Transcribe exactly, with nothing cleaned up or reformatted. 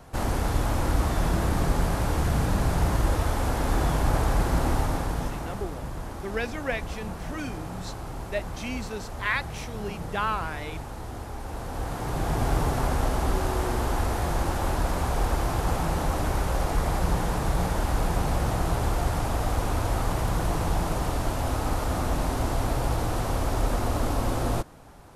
See, number one, the resurrection proves that Jesus actually died